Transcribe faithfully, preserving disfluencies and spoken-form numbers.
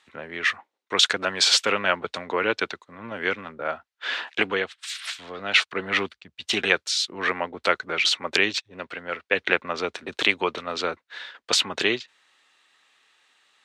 вижу. Просто когда мне со стороны об этом говорят, я такой, ну, наверное, да. Либо я, в, знаешь, в промежутке пяти лет уже могу так даже смотреть, и, например, пять лет назад или три года назад посмотреть,